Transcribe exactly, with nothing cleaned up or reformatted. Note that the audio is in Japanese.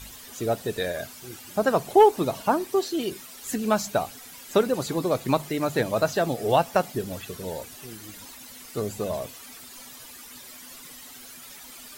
違ってて、例えばコープが半年過ぎました。それでも仕事が決まっていません。私はもう終わったって思う人と、そうそう。